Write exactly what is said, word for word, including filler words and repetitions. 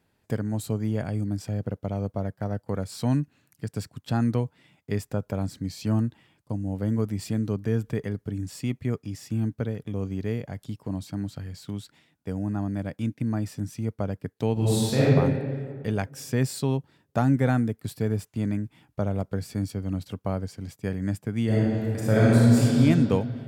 Este hermoso día hay un mensaje preparado para cada corazón que está escuchando esta transmisión. Como vengo diciendo desde el principio y siempre lo diré, aquí conocemos a Jesús de una manera íntima y sencilla para que todos sepan el acceso tan grande que ustedes tienen para la presencia de nuestro Padre Celestial. Y en este día estaremos siguiendo